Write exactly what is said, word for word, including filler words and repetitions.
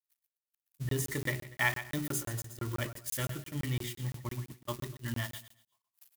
This Quebec Act emphasizes the right to self-determination according to public international law.